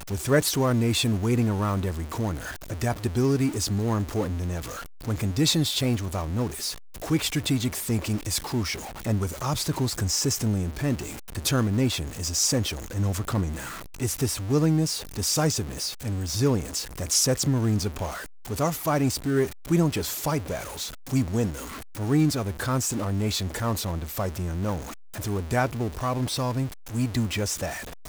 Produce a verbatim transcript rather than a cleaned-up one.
With threats to our nation waiting around every corner, adaptability is more important than ever. When conditions change without notice, quick strategic thinking is crucial. And with obstacles consistently impending, determination is essential in overcoming them. It's this willingness, decisiveness, and resilience that sets Marines apart. With our fighting spirit, we don't just fight battles, we win them. Marines are the constant our nation counts on to fight the unknown. And through adaptable problem solving, we do just that.